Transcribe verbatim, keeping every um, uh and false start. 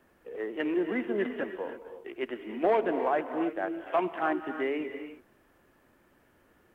And the reason is simple. It is more than likely that sometime today,